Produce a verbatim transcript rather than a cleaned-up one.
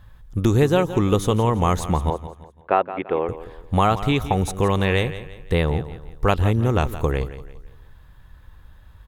দুহেজাৰ ষোল্ল চনৰ মাৰ্চ মাহত কাপ গীতৰ মাৰাঠী সংস্কৰণেৰে তেওঁ প্ৰাধান্য লাভ কৰে।